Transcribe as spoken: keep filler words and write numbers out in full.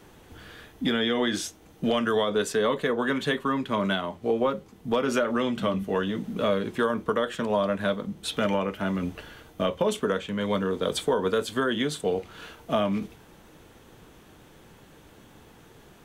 you know, you always wonder why they say, okay, we're going to take room tone now. Well, what what is that room tone for? You, uh, if you're on production a lot and haven't spent a lot of time in uh, post-production, you may wonder what that's for, but that's very useful. Um,